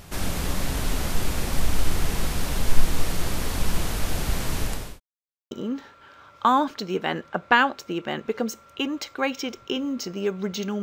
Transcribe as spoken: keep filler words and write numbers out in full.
After the event, about the event, becomes integrated into the original